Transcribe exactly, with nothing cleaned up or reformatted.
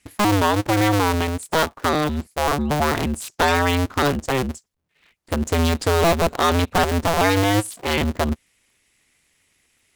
Follow winner moments dot com for more inspiring content. Continue to live with omnipresent awareness and